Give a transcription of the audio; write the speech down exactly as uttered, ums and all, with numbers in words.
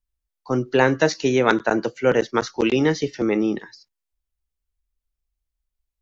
Con plantas que llevan tanto flores masculinas y femeninas.